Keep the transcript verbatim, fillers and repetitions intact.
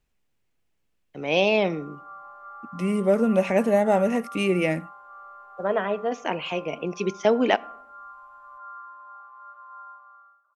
تمام. دي برضو من الحاجات اللي انا بعملها كتير يعني. طب انا عايزه اسال حاجه، انت بتسوي